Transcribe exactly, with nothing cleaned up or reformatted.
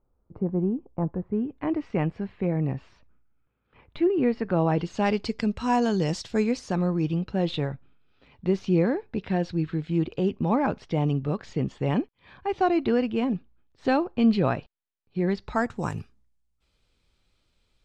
creativity, empathy, and a sense of fairness. Two years ago, I decided to compile a list for your summer reading pleasure. This year, because we've reviewed eight more outstanding books since then, I thought I'd do it again. So enjoy. Here is part one.